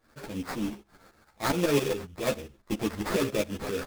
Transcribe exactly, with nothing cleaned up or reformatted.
you see, I know it as debit because you said that it's a